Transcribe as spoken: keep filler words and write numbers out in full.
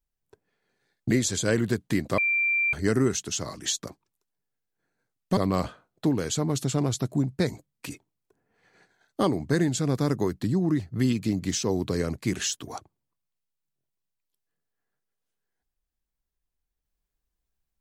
Niissä säilytettiin ta- ja ryöstösaalista. Sana tulee samasta sanasta kuin penkki. Alun perin sana tarkoitti juuri viikinkisoutajan kirstua.